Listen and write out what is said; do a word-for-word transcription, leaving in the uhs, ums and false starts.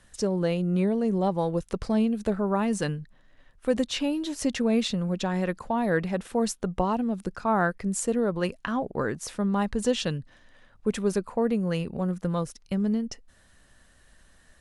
still lay nearly level with the plane of the horizon, for the change of situation which I had acquired had forced the bottom of the car considerably outwards from my position, which was accordingly one of the most imminent